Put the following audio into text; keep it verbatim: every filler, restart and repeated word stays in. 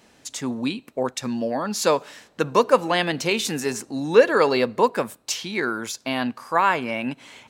to weep or to mourn. So the book of Lamentations is literally a book of tears and crying.